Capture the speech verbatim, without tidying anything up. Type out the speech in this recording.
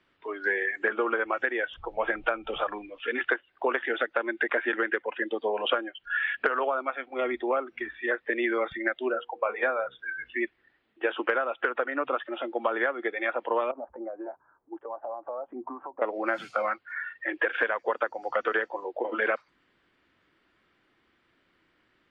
pues de, del doble de materias, como hacen tantos alumnos. En este colegio exactamente casi el veinte por ciento todos los años. Pero luego además es muy habitual que si has tenido asignaturas convalidadas, es decir, ya superadas, pero también otras que no se han convalidado y que tenías aprobadas, las tengas ya mucho más avanzadas, incluso que algunas estaban en tercera o cuarta convocatoria, con lo cual era